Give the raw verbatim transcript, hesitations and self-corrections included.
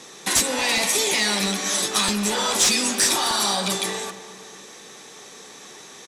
with him on what you call